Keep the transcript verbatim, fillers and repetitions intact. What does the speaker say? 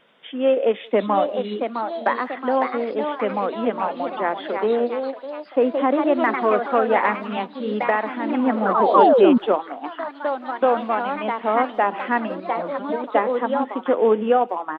اجتماعی و اخلاق اجتماعی ما منجر شده، سیطره نهادهای امنیتی بر همه موضوعات جامعه هست. به عنوان مثال در همین موضوع در تماسی که اولیا با من